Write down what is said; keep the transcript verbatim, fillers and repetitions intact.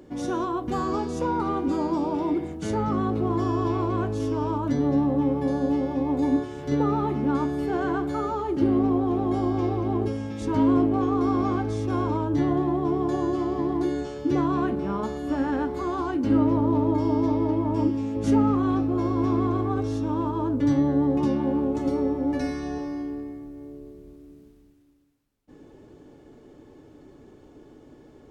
Shabbat shalom, Shabbat shalom, ma yafe hayom. Shabbat shalom, ma yafe hayom. Shabbat shalom.